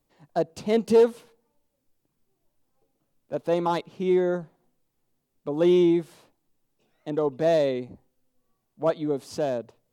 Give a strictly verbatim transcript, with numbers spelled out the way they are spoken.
attentive, that they might hear, believe, and obey what you have said.